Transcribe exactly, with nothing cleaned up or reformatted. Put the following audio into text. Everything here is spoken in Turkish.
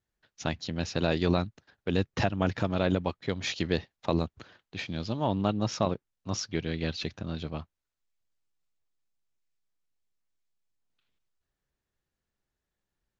Sanki mesela yılan böyle termal kamerayla bakıyormuş gibi falan düşünüyoruz ama onlar nasıl nasıl görüyor gerçekten acaba?